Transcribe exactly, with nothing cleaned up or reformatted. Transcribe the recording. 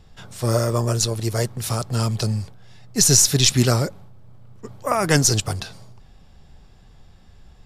wenn wir so die weiten Fahrten haben, dann ist es für die Spieler ganz entspannt.